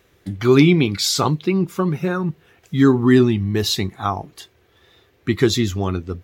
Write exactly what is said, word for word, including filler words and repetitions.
gleaming something from him, you're really missing out, because he's one of the